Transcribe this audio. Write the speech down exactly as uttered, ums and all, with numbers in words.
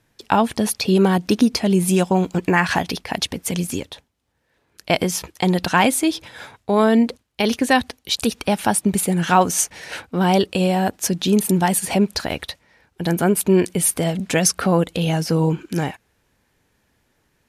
auf das Thema Digitalisierung und Nachhaltigkeit spezialisiert. Er ist Ende dreißig und ehrlich gesagt sticht er fast ein bisschen raus, weil er zur Jeans ein weißes Hemd trägt. Und ansonsten ist der Dresscode eher so, naja.